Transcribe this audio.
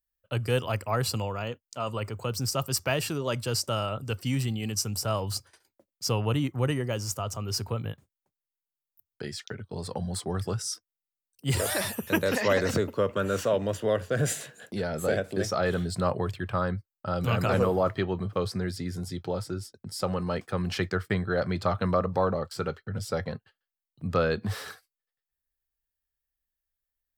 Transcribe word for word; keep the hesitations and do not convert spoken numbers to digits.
a good like arsenal, right, of like equips and stuff, especially like just uh, the fusion units themselves. So what do you what are your guys' thoughts on this equipment? Base critical is almost worthless. Yeah, and that's why this equipment is almost worthless. Yeah, like this item is not worth your time. Um, okay. I know a lot of people have been posting their Z's and Z pluses. And someone might come and shake their finger at me talking about a Bardock setup here in a second, but